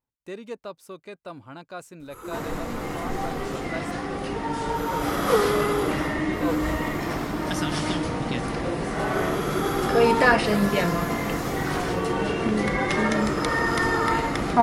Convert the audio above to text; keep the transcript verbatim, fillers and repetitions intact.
ತೆರಿಗೆ ತಪ್ಸೋಕೆ ತಮ್ ಹಣಕಾಸಿನ್ ಲೆಕ್ಕಾಲೆಕ್ಕ ಪ್ರಮಾಣ್ವಾಗಿ ಬದ್ಲಾಯ್ಸಕ್ಕೆ